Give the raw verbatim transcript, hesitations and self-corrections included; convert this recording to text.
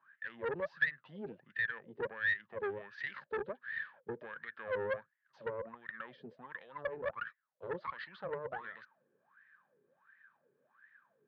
alles Ventil in dieser oberen, in dieser Schicht, oder? Oder wenn du zwar nur, meistens nur online, aber alles kannst du rauslassen.